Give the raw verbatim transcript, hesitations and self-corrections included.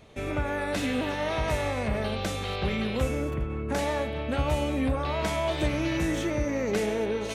Man you had, we wouldn't have known you all these years.